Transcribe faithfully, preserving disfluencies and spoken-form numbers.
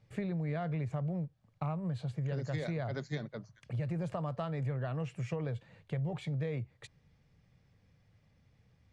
φίλοι μου οι Άγγλοι θα μπουν άμεσα στη διαδικασία. Κατευθείαν, κατευθείαν, κατευθείαν. Γιατί δεν σταματάνε οι διοργανώσεις τους όλες και Boxing Day.